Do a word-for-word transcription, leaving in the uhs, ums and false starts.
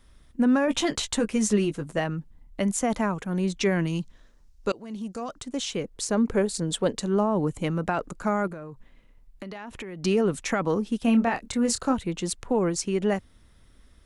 The merchant took his leave of them, and set out on his journey. But when he got to the ship, some persons went to law with him about the cargo, and after a deal of trouble he came back to his cottage as poor as he had left.